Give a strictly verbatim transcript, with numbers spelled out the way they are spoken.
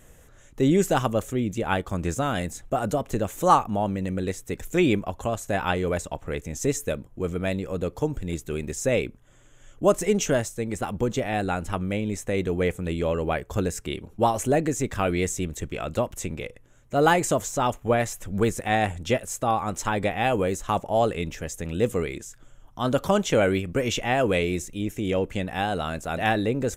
They used to have a three D icon designs, but adopted a flat, more minimalistic theme across their iOS operating system, with many other companies doing the same. What's interesting is that budget airlines have mainly stayed away from the Euro white colour scheme, whilst legacy carriers seem to be adopting it. The likes of Southwest, Wizz Air, Jetstar and Tiger Airways have all interesting liveries. On the contrary, British Airways, Ethiopian Airlines and Aer Lingus